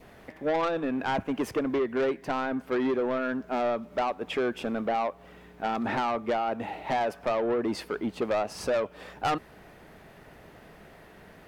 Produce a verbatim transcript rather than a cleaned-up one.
One, and I think it's going to be a great time for you to learn uh, about the church and about um, how God has priorities for each of us. So. Um,